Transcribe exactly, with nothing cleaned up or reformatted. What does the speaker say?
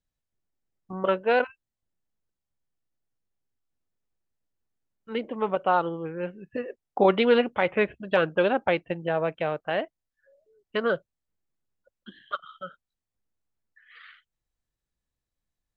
मगर नहीं, तो मैं बता रहा हूँ, वैसे कोडिंग में लेकिन पाइथन में जानते हो ना, पाइथन जावा क्या होता है है ना।